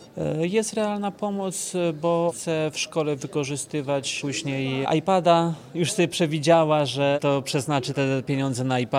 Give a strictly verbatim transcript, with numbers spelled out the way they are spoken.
Jest realna pomoc, bo chcę w szkole wykorzystywać później iPada. Już sobie przewidziała, że to przeznaczy te pieniądze na iPada.